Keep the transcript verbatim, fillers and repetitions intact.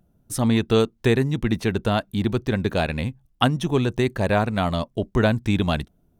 സമയത്ത് തെരഞ്ഞു പിടിച്ചെടുത്ത ഇരുപത്തിരണ്ടുകാരനെ അഞ്ചു കൊല്ലത്തെ കരാറിനാണ് ഒപ്പിടാൻ തീരുമാനി